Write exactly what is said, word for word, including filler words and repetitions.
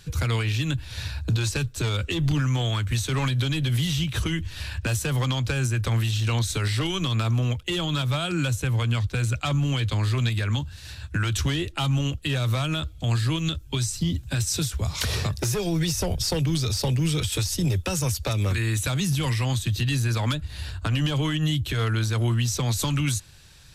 être à l'origine de cet éboulement. Et puis selon les données de Vigicru, la Sèvre nantaise est en vigilance jaune en amont et en aval. La Sèvre niortaise amont est en jaune également. Le Thouet amont et aval en jaune aussi ce soir. zéro huit cent cent douze cent douze, ceci n'est pas un spam. Les services d'urgence utilisent désormais un numéro unique, le zéro huit cent cent douze.